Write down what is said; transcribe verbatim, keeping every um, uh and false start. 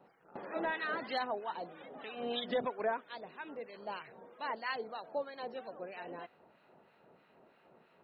Sunana Hajiya Hauwa Ali. Kin jefa ƙuri'a? Alhamdulillah. Ba layi ba komai na jefa ƙuri'a na.